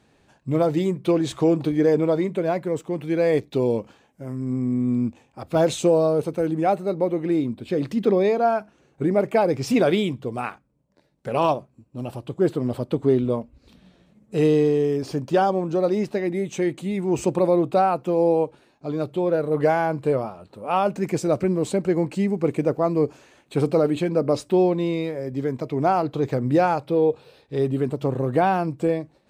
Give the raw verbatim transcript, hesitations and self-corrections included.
non ha vinto gli scontri diretti, non ha vinto neanche lo scontro diretto, um, ha perso, è stata eliminata dal Bodo Glimt, cioè il titolo era rimarcare che sì, l'ha vinto, ma però non ha fatto questo, non ha fatto quello. E sentiamo un giornalista che dice Chivu sopravvalutato, allenatore arrogante o altro, altri che se la prendono sempre con Chivu perché da quando c'è stata la vicenda Bastoni è diventato un altro, è cambiato, è diventato arrogante.